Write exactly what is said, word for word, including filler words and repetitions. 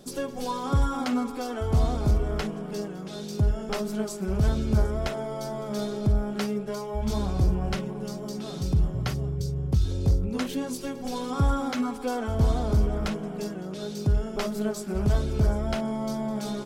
Step one nad karawanem, mam wzrosnę rana. Idała mama, idała mama. Duszę step one nad karawanem, mam wzrosnę rana.